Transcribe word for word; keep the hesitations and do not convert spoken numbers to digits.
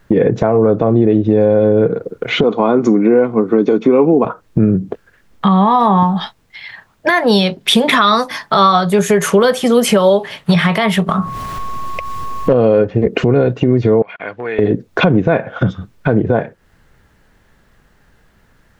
也加入了当地的一些社团组织，或者说叫俱乐部吧。嗯。哦，那你平常呃，就是除了踢足球，你还干什么？呃，除了踢足球，还会看比赛，看比赛。